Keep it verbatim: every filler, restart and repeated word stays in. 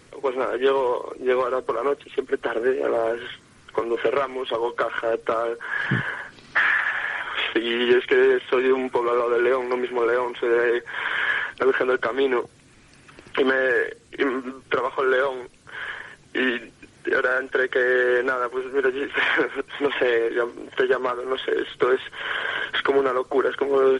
Pues nada, llego, llego ahora por la noche, siempre tarde, a las cuando cerramos, hago caja, tal. Y es que soy de un pueblo al lado de León, no mismo León, soy de la Virgen del Camino. Y me y trabajo en León. Y ahora entre que, nada, pues mira, no sé, te he llamado, no sé, esto es, es como una locura, es como